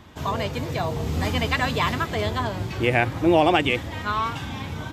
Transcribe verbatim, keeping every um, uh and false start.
Con này chín triệu. Tại cái này cá đỏ dạ nó mắc tiền hơn cá hừ. Vậy hả? Nó ngon lắm hả chị? Ngon.